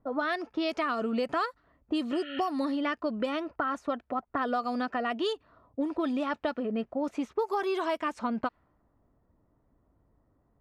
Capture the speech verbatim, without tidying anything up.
जवान केटाहरूले त ती वृद्ध महिलाको ब्याङ्क पासवर्ड पत्ता लगाउनका लागि उनको ल्यापटप हेर्ने कोसिस पो गरिरहेका छन् त।